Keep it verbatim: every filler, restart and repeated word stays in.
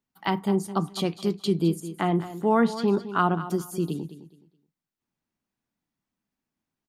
Athens objected to this and forced him out of the city.